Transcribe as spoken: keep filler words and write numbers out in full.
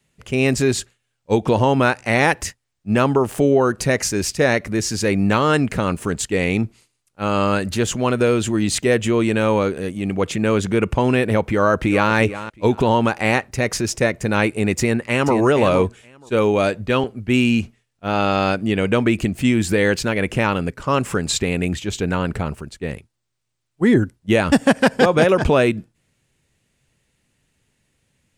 Kansas, Oklahoma at number four Texas Tech. This is a non-conference game. Uh, just one of those where you schedule, you know, uh, you know what you know is a good opponent, help your R P I. Oklahoma at Texas Tech tonight, and it's in Amarillo. It's in Amarillo. So uh, don't be, uh, you know, don't be confused there. It's not going to count in the conference standings. Just a non-conference game. Weird. Yeah. Well, Baylor played